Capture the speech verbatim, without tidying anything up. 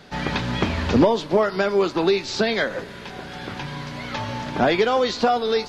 The most important member was the lead singer. Now, you can always tell the lead